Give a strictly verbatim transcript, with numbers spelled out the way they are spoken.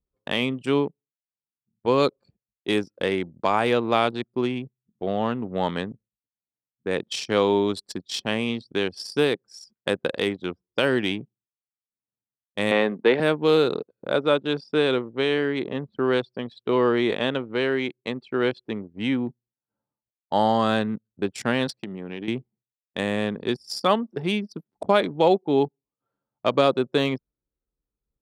Angel, Buck is a biologically born woman that chose to change their sex at the age of thirty, and they have a as I just said, a very interesting story and a very interesting view on the trans community, and it's some he's quite vocal about the things